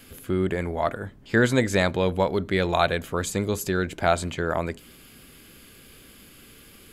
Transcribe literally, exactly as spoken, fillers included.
food, and water. Here's an example of what would be allotted for a single steerage passenger on the